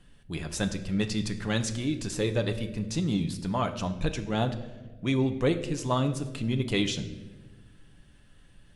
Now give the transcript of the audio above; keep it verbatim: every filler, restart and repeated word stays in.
We have sent a committee to Kerensky to say that if he continues to march on Petrograd, we will break his lines of communication.